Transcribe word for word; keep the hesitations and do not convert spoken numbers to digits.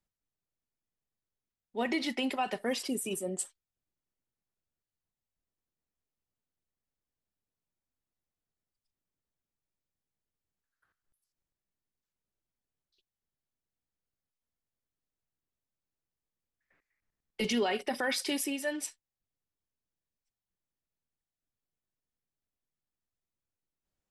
What did you think about the first two seasons? Did you like the first two seasons?